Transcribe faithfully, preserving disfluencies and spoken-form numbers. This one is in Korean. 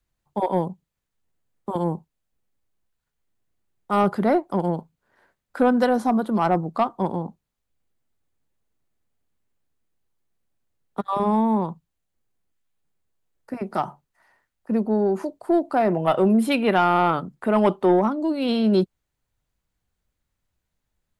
어어, 어어. 아, 그래? 어어. 그런 데라서 한번 좀 알아볼까? 어어. 어, 그니까. 그리고 후쿠오카의 뭔가 음식이랑 그런 것도 한국인이